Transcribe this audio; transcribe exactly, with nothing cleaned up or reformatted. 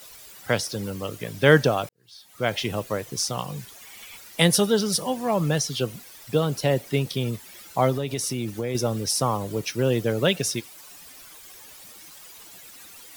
Preston and Logan, their daughters, who actually helped write the song. And so there's this overall message of Bill and Ted thinking our legacy weighs on the song, which really their legacy